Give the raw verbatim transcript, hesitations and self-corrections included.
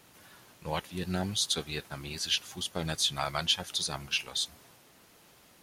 Nordvietnams zur vietnamesischen Fußballnationalmannschaft zusammengeschlossen.